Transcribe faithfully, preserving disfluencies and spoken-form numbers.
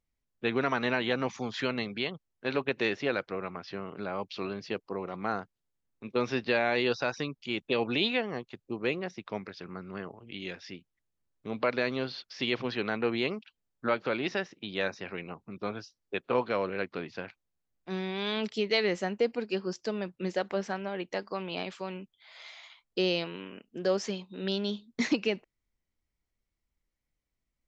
de alguna manera ya no funcionen bien. Es lo que te decía la programación, la obsolencia programada. Entonces ya ellos hacen que te obligan a que tú vengas y compres el más nuevo y así. En un par de años sigue funcionando bien, lo actualizas y ya se arruinó. Entonces te toca volver a actualizar. Mm, qué interesante porque justo me, me está pasando ahorita con mi iPhone em, doce mini, que